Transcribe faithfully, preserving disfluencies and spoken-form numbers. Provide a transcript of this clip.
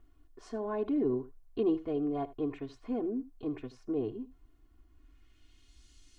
So I do. Anything that interests him interests me.